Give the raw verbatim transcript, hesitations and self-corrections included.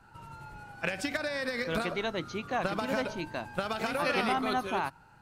Era chica de... de ¿Pero qué tiro de chica? ¿Qué tiro de chica? Trabajaron en...